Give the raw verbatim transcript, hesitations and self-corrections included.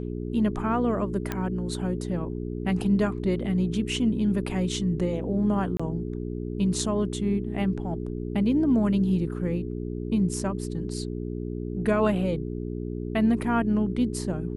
in a parlour of the Cardinal's Hotel and conducted an Egyptian invocation there all night long, in solitude and pomp. And in the morning he decreed, in substance, "Go ahead." And the Cardinal did so.